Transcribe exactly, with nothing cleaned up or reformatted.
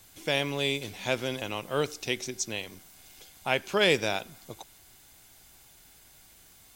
family in heaven and on earth takes its name. I pray that,